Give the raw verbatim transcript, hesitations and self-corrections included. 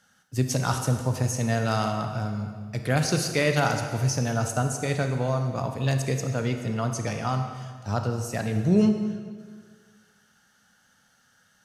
siebzehn, achtzehn professioneller ähm, Aggressive Skater, also professioneller Stunt Skater geworden, war auf Inline-Skates unterwegs in den neunziger Jahren. Da hatte es ja den Boom.